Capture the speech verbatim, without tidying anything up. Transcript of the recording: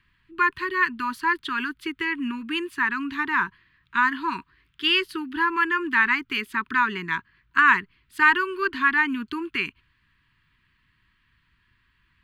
ᱵᱟᱛᱷᱟᱨᱟᱜ ᱫᱚᱥᱟᱨ ᱪᱚᱞᱚᱛ ᱪᱤᱛᱟᱹᱨ ᱱᱚᱵᱤᱱ ᱥᱟᱨᱚᱝᱜᱚᱫᱷᱟᱨᱟ ᱟᱨᱦᱚᱸ ᱠᱮ ᱥᱩᱵᱷᱨᱟᱢᱚᱱᱚᱢ ᱫᱟᱨᱟᱭᱛᱮ ᱥᱟᱯᱲᱟᱣ ᱞᱮᱱᱟ ᱟᱨ ᱥᱟᱨᱚᱝᱜᱚᱫᱷᱟᱨᱟ ᱧᱩᱛᱩᱢ ᱛᱮ